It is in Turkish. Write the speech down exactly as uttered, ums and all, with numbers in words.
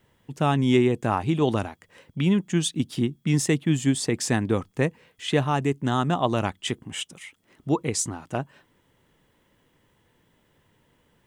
Sultaniye'ye dahil olarak bin üç yüz iki - bin sekiz yüz seksen dört'te şehadetname alarak çıkmıştır. Bu esnada